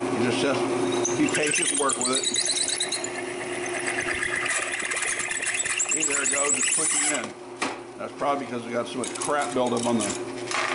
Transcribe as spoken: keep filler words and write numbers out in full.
You just have to be patient and work with it. See, there it goes, just clicking in. That's probably because we got so much crap built up on the